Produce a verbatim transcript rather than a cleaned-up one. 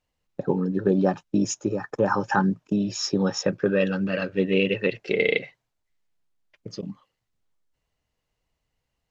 È uno di quegli artisti che ha creato tantissimo, è sempre bello andare a vedere perché, insomma,